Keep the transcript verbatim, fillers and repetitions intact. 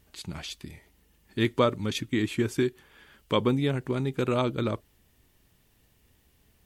नाचते हैं। एक बार मशरकी एशिया से पाबंदियां हटवाने का राग अलाप